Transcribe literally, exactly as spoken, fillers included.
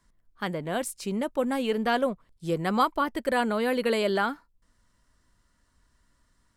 அந்த நர்ஸ் சின்ன பொண்ணா இருந்தாலும் என்னமா பாத்துக்குறா நோயாளிகளை எல்லாம்.